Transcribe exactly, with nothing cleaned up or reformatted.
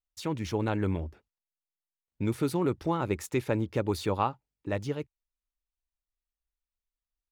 du journal Le Monde. Nous faisons le point avec Stéphanie Cabociora, la directrice